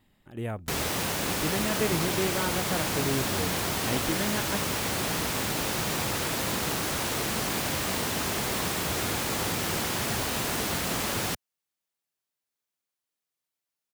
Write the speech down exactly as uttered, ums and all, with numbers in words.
rĩambu. Ikĩmenya ndĩrĩ hĩndĩ ĩgathakara kũrĩndwo na ikĩmenya atĩ